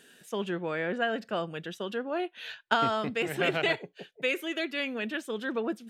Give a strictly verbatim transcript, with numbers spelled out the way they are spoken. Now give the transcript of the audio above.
Soldier Boy, or as I like to call him, Winter Soldier Boy. Um, basically, they're, basically they're doing Winter Soldier, but what's